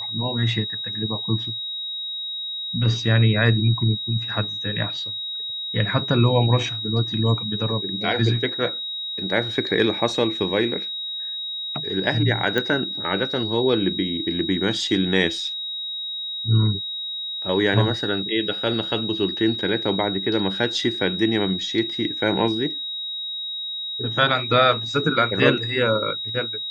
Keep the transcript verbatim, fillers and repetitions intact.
ان هو ماشي، التجربة خلصت، بس يعني عادي ممكن يكون في حد تاني احسن. يعني حتى اللي هو مرشح دلوقتي اللي هو كان بيدرب انت عارف فيزيك. الفكره انت عارف الفكره ايه اللي حصل في فايلر؟ الاهلي مم. عاده عاده هو اللي بي اللي بيمشي الناس. مم. او يعني اه. مثلا ايه، دخلنا خد بطولتين ثلاثه وبعد كده ما خدش، فالدنيا ما مشيتي، فاهم قصدي؟ فعلا ده بالذات الأندية اللي الراجل هي اللي هي